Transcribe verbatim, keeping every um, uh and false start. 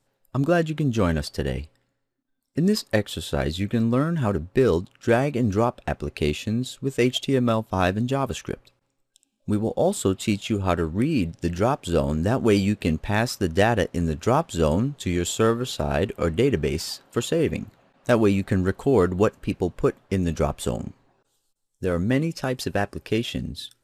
I'm glad you can join us today. In this exercise, you can learn how to build drag and drop applications with H T M L five and JavaScript. We will also teach you how to read the drop zone. That way you can pass the data in the drop zone to your server side or database for saving. That way you can record what people put in the drop zone. There are many types of applications